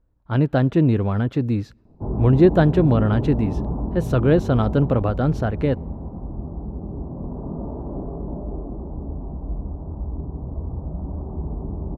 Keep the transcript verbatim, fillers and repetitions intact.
आनी तांचे निर्वाणाचे दीस, म्हणजे तांच्या मरणाचे दीस, हे सगळे सनातन प्रभातांत सारके येतात.